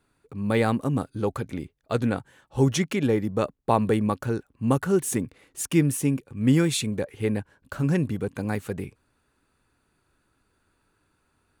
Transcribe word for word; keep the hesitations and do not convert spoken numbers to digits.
ꯃꯌꯥꯝ ꯑꯃ ꯂꯧꯈꯠꯂꯤ ꯑꯗꯨꯅ ꯍꯧꯖꯤꯛꯀꯤ ꯂꯩꯔꯤꯕ ꯄꯥꯝꯕꯩ ꯃꯈꯜ ꯃꯈꯜꯁꯤꯡ ꯁ꯭ꯀꯤꯝꯁꯤꯡ ꯃꯤꯑꯣꯏꯁꯤꯡꯗ ꯍꯦꯟꯅ ꯈꯪꯍꯟꯕꯤꯕ ꯇꯉꯥꯏꯐꯗꯦ꯫